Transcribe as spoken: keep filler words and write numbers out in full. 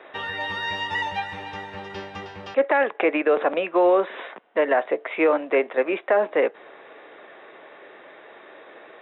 ¿Qué tal, queridos amigos de la sección de entrevistas de